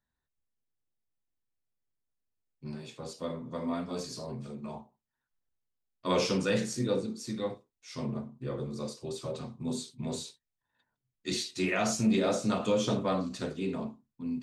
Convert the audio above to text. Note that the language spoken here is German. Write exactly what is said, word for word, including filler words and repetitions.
Ne, ich weiß, bei, bei meinem weiß ich es auch nicht mehr genau. Aber schon sechziger, siebziger, schon, ne? Ja, wenn du sagst Großvater, muss, muss. Ich, die ersten, die ersten nach Deutschland waren Italiener. Und